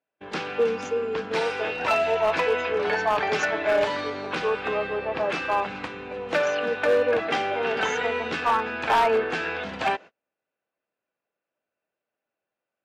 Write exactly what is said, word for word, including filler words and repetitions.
Please see more than one hundred of his views of this hotel. You can go to agoda dot com. Its review rating is seven point five.